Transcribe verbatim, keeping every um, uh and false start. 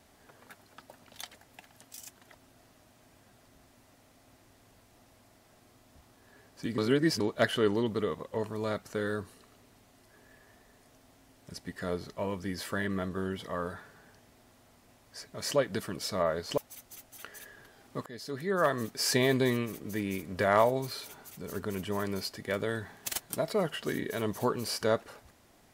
So you can, there is actually a little bit of overlap there. That's because all of these frame members are a slight different size. Okay, so here I'm sanding the dowels that are going to join this together. That's actually an important step.